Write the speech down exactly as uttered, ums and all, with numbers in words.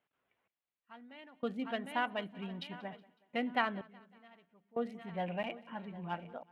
Almeno così pensava il principe, tentando di indovinare i propositi del re al riguardo.